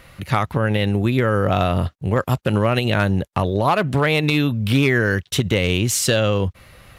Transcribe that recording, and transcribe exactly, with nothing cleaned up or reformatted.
Cochran, and we are uh, we're up and running on a lot of brand new gear today. So